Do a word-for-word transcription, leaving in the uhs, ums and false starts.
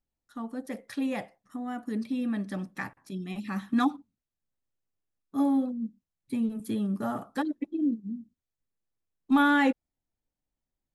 เขาก็จะเครียดเพราะว่าพื้นที่มันจำกัดจริงไหมคะเนาะเออจริงๆก็ก็เลยไม่ไม่